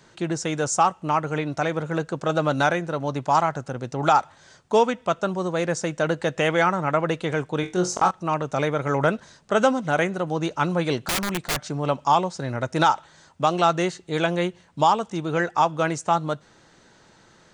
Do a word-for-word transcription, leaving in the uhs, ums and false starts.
ஒதுக்கீடு செய்த சார்க் நாடுகளின் தலைவர்களுக்கு பிரதமர் நரேந்திர மோடி பாராட்டு தெரிவித்துள்ளார். கோவிட் பத்தொன்பது வைரஸை தடுக்க தேவையான நடவடிக்கைகள் குறித்து சார்க் நாடு தலைவர்களுடன் பிரதமர் நரேந்திர மோடி அண்மையில் காணொலி காட்சி மூலம் ஆலோசனை நடத்தினார். பங்களாதேஷ், இலங்கை, மாலத்தீவுகள், ஆப்கானிஸ்தான் மற்றும்